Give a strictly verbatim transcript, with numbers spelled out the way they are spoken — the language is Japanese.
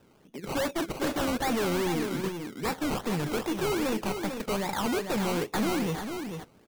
小説家さん多分訳しても出てくるんかった人があると思うんです。